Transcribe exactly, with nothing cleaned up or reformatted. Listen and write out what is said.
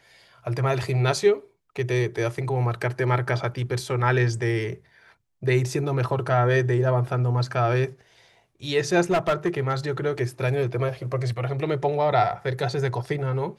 al tema del gimnasio, que te, te hacen como marcarte marcas a ti personales de, de ir siendo mejor cada vez, de ir avanzando más cada vez. Y esa es la parte que más yo creo que extraño del tema de gimnasio. Porque si, por ejemplo, me pongo ahora a hacer clases de cocina, ¿no?